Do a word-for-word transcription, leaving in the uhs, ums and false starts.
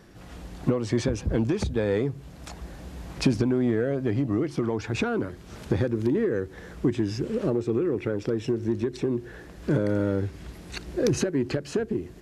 Notice he says, and this day, which is the new year, the Hebrew, it's the Rosh Hashanah, the head of the year, which is almost a literal translation of the Egyptian uh, Sepi, Tep Sepi,